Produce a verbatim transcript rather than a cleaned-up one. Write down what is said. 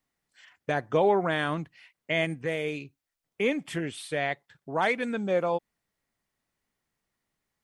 that go around and they intersect right in the middle.